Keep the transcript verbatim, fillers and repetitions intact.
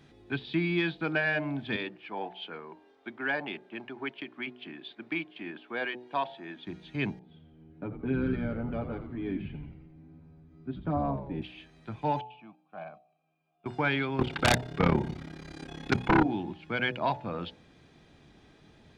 The sea is the land's edge also, the granite into which it reaches, the beaches where it tosses its hints of earlier and other creation. The starfish, the horseshoe crab, the whale's backbone, the pools where it offers